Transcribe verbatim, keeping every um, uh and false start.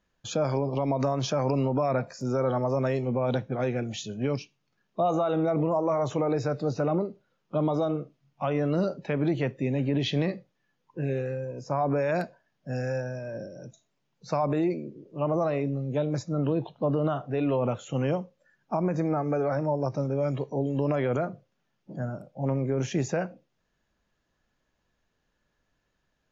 Şehrul Ramazan, şehrun mübarek. Sizlere Ramazan ayı mübarek bir ay gelmiştir diyor. Bazı alimler bunu Allah Resulü Aleyhisselatü Vesselam'ın Ramazan ayını tebrik ettiğine, girişini e, sahabeye e, sahabeyi Ramazan ayının gelmesinden dolayı kutladığına delil olarak sunuyor. Ahmet İbn Hanbel Rahimahullah'tan rivayet olunduğuna göre, yani onun görüşü ise